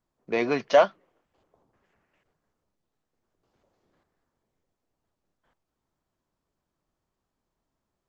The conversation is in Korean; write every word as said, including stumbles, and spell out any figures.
네 글자?